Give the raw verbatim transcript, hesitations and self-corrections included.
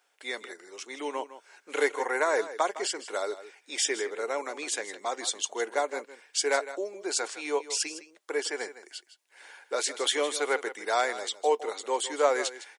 septiembre de dos mil uno, recorrerá el Parque Central y celebrará una misa en el Madison Square Garden. Será un desafío sin precedentes. La situación se repetirá en las otras dos ciudades